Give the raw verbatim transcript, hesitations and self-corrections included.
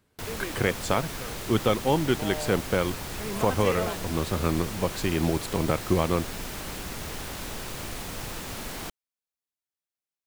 kretsar, utan om du till exempel får höra om någon sån här vaccinmotståndare, QAnon,